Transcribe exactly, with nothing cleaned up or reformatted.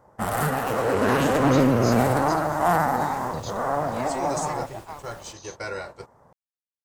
It's one of those things I think the contractors should get better at, but